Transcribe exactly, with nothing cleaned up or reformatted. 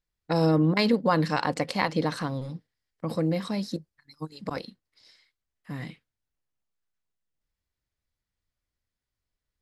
เอ่อไม่ทุกวันค่ะอาจจะแค่อาทิตย์ละครั้งบางคนไม่ค่อยคิดอะไรพวกนี้บ่อยใช่